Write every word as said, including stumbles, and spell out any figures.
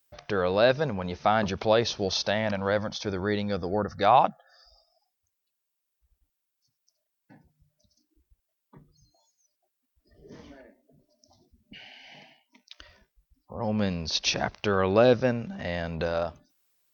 chapter eleven. When you find your place, we'll stand in reverence to the reading of the Word of God. Romans chapter eleven, and uh,